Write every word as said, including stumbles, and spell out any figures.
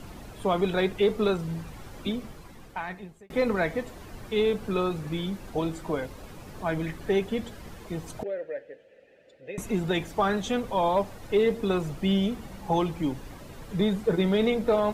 So I will write a plus b, and in second bracket a plus b whole square. I will take it in square bracket. This is the expansion of a plus b whole cube. This remaining term